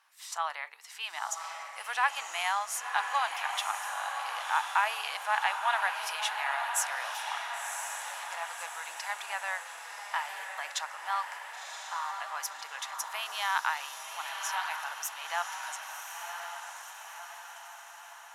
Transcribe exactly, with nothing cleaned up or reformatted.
solidarity with the females. If we're talking males, I'm going Count Chocula. I, I if I, I want a reputation era in cereal form. We could have a good brooding time together. I like chocolate milk. Um, I've always wanted to go to Transylvania. I, when I was young, I thought it was made up because